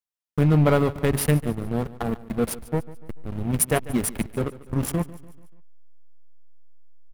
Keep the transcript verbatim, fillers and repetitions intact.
Fue nombrado Fersen en honor al filósofo, economista y escritor ruso